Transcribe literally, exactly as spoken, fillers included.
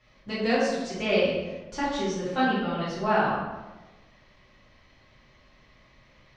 The Ghost of Today touches the funny bone as well.